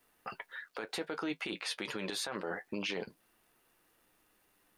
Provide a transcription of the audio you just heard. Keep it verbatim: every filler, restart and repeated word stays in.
but typically peaks between December and June.